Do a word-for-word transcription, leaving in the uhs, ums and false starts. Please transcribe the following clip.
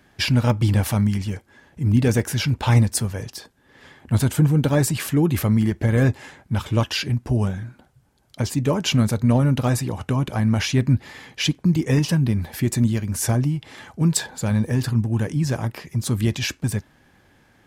Rabbinerfamilie im niedersächsischen Peine zur Welt. neunzehnhundertfünfunddreißig floh die Familie Perel nach Lodz in Polen. Als die Deutschen neunzehnhundertneununddreißig auch dort einmarschierten, schickten die Eltern den vierzehnjährigen Sally und seinen älteren Bruder Isaak ins sowjetisch besetzte